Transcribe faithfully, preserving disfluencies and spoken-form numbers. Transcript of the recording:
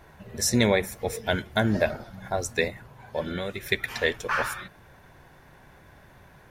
The senior wife of an Under has the honorific title of